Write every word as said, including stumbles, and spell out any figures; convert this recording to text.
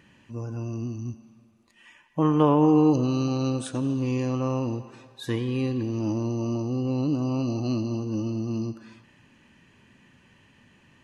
اللهم صل على سيدنا